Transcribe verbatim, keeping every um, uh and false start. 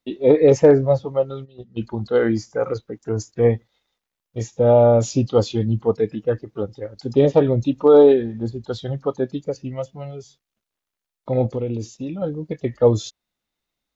Y e- ese es más o menos mi, mi punto de vista respecto a este, esta situación hipotética que planteaba. ¿Tú tienes algún tipo de, de situación hipotética así más o menos como por el estilo? Algo que te cause.